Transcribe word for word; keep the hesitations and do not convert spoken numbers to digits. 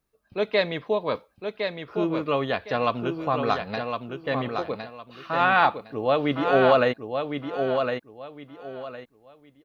แล้วแกมีพวกแบบแล้วแกมีพวกแบบเราอยากจะล้ำลึกความหลังนะแกมีพวกแบบภาพหรือว่าวิดีโออะไรหรือว่าวิดีโออะไรหรือว่าวิดีโออะไรหรือว่าวิดีโอ